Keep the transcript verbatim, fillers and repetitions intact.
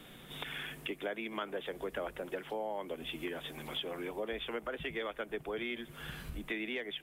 que Clarín manda esa encuesta bastante al fondo, ni siquiera hacen demasiado ruido con eso. Me parece que es bastante pueril y te diría que